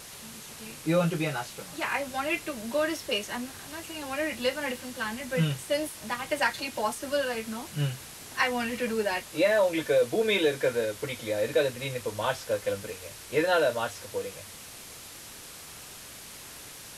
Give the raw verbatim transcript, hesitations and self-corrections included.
You want to be an astronaut? Yeah, I wanted to go to space. I'm, I'm not saying I wanted to live on a different planet, but mm. since that is actually possible right now, mm. I wanted to do that. Yeah, உங்களுக்கு பூமியில இருக்கிறது பிடிக்கலையா? எதுக்காக திடீர்னு இப்ப மார்ஸ்க்கு கிளம்புறீங்க? எதனால மார்ஸ்க்கு போறீங்க?